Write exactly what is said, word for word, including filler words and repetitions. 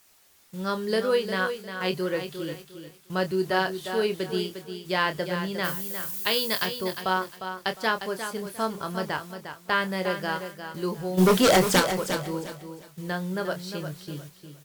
ꯉꯝꯂꯔꯣꯏꯅ ꯍꯥꯏꯗꯣꯔꯛꯈꯤ꯫ ꯃꯗꯨꯗ ꯁꯣꯏꯕꯗꯤ ꯌꯥꯗꯕꯅꯤꯅ ꯑꯩꯅ ꯑꯇꯣꯞꯄ ꯑꯆꯥꯄꯣꯠ ꯁꯤꯟꯐꯝ ꯑꯃꯗ ꯇꯥꯟꯅꯔꯒ ꯂꯨꯍꯣꯡꯕꯒꯤ ꯑꯆꯥꯄꯣꯠ ꯑꯗꯨ ꯅꯪꯅꯕ ꯁꯤꯟꯈꯤ꯫